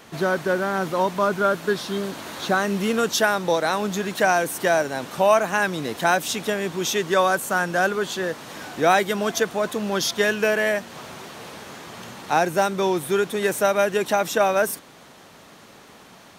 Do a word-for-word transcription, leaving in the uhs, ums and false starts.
جددن از آب باید رد بشیم چندین و چند بار، همونجوری که عرض کردم کار همینه. کفشی که میپوشید یا باید صندل باشه یا اگه مچ پاتون مشکل داره عرضم به حضورتون یه سبد یا کفش عوض